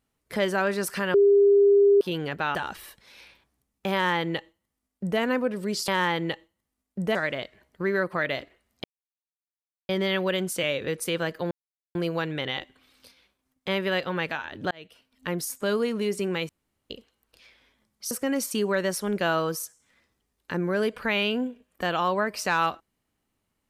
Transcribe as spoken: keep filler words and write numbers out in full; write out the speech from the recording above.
because I was just kind of f***ing about stuff. And then I would restart and then start it, re-record it. And then it wouldn't save. It would save like only one minute. And I'd be like, oh my God, like I'm slowly losing my sanity. Just going to see where this one goes. I'm really praying that all works out.